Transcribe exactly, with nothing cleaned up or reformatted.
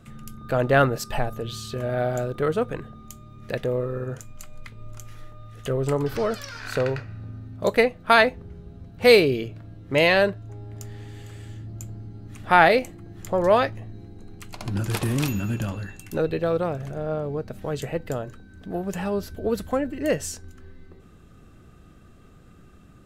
gone down this path. There's uh, the door's open. That door, the door wasn't open before. So, okay, hi, hey, man, hi, all right. Another day, another dollar. Another day, dollar, dollar. Uh, what the? Why is your head gone? What the hell is? What was the point of this?